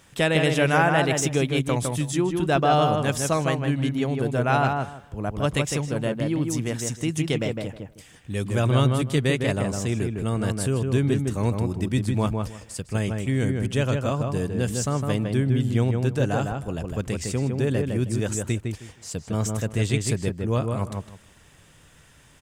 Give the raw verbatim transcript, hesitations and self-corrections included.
Carré régional, Alexis Gagné est en studio. Tout d'abord, neuf cent vingt-deux millions de dollars pour la protection de la biodiversité du Québec. Le gouvernement du Québec a lancé le plan Nature deux mille trente au début du mois. Ce plan inclut un budget record de neuf cent vingt-deux millions de dollars pour la protection de la biodiversité. Ce plan stratégique se déploie entre